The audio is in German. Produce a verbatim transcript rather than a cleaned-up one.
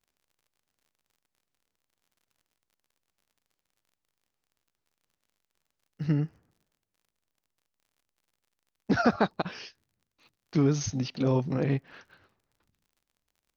Mhm. Du wirst es nicht glauben, ey.